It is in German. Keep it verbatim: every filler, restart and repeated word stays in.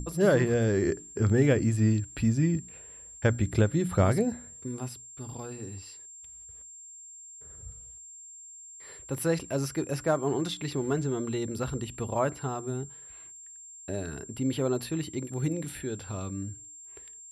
Ja, ja, mega easy peasy. Happy clappy. Frage? Was, was bereue ich? Tatsächlich, also es, gibt, es gab unterschiedliche Momente in meinem Leben, Sachen, die ich bereut habe, äh, die mich aber natürlich irgendwo hingeführt haben.